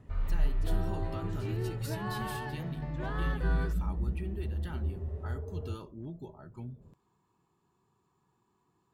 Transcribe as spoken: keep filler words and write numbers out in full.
在今后短短的几个星期时间里，便由于法国军队的占领而不得无果而终。